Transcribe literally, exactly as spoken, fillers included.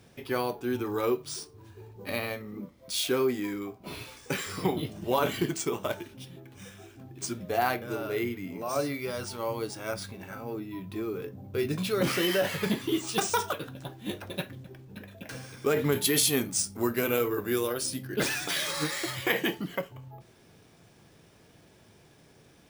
take y'all through the ropes and show you what it's like to bag the uh, ladies. A lot of you guys are always asking how you do it. Wait, didn't you already say that? He's just like magicians, we're gonna reveal our secrets.